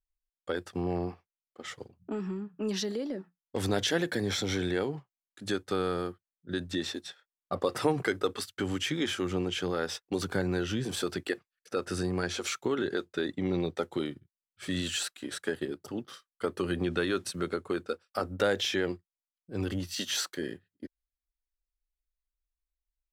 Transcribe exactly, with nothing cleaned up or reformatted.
Поэтому пошел. Мгм. Не жалели? Вначале, конечно, жалел, где-то лет десять. А потом, когда поступил в училище, уже началась музыкальная жизнь. Все-таки, когда ты занимаешься в школе, это именно такой физический, скорее, труд, который не дает тебе какой-то отдачи энергетической